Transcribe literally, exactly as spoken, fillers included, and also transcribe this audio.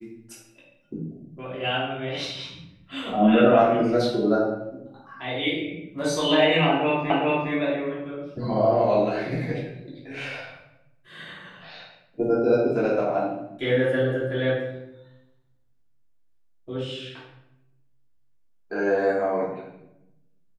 يا عم ماشي. عندنا معاك الناس كلها. حقيقي بس والله عيني على الجوع فين الجوع فين بقى اليومين دول. اه والله. كده تلاتة تلاتة يا معلم. كده تلاتة تلاتة. خش. أه هقول لك.